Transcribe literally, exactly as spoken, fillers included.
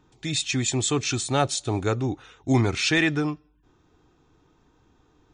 В тысяча восемьсот шестнадцатом году умер Шеридан.